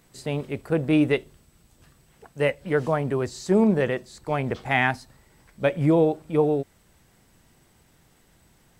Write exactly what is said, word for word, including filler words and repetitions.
It could be that, that you're going to assume that it's going to pass, but you'll, you'll